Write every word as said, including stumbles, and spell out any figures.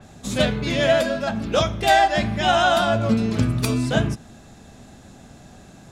Se pierda lo que dejaron nuestros ancestros.